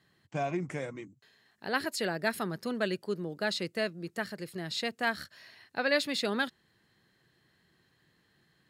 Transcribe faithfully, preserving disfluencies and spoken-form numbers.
פערים קיימים. הלחץ של האגף המתון בליכוד מורגש היטב מתחת לפני השטח, אבל יש מי שאומר